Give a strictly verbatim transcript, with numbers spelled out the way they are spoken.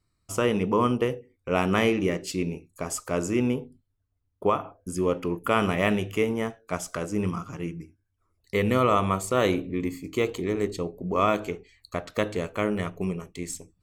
Masai ni bonde la Nile ya chini, kaskazini kwa ziwa Turkana, yani Kenya, kaskazini magharibi. Eneo la Wamasai lilifikia kilele cha ukubwa wake katikati ya karne ya kumi na tisa.